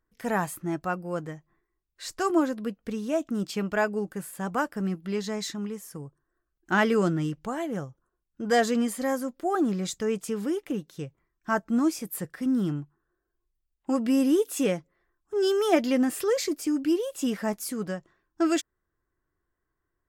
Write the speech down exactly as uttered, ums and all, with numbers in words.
Прекрасная погода. Что может быть приятнее, чем прогулка с собаками в ближайшем лесу? Алена и Павел даже не сразу поняли, что эти выкрики относятся к ним. «Уберите! Немедленно, слышите, уберите их отсюда! Вы